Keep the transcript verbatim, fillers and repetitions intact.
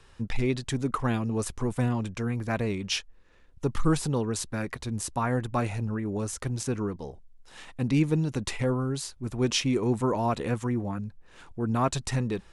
paid to the crown was profound during that age. The personal respect inspired by Henry was considerable, and even the terrors with which he overawed everyone were not attended